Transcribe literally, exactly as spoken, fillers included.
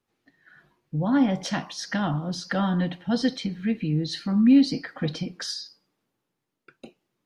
"Wire-Tapped Scars" garnered positive reviews from music critics.